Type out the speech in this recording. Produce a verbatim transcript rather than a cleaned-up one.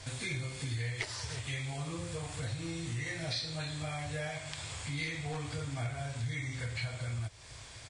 होती है कि मोनू तो कहीं ये न समझ में आ जाए कि ये बोलकर महाराज भीड़ इकट्ठा करना